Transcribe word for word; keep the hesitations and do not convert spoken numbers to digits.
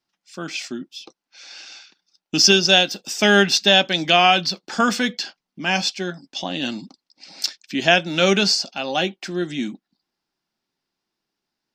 first fruits. This is that third step in God's perfect master plan. If you hadn't noticed, I like to review.